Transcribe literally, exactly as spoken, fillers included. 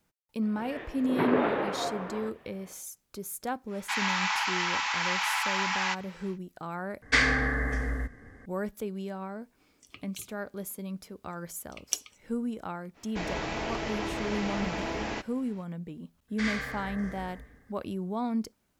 In my opinion, what we should do is to stop listening to what others say about who we are, worthy we are, and start listening to ourselves, who we are deep down, what we truly want to be, who we want to be. You may find that what you want